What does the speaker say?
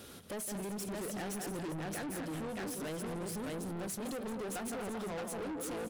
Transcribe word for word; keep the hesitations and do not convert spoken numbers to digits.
dass die Lebensmittel erst über den ganzen Globus reisen müssen, was wiederum das Wasser und unzählige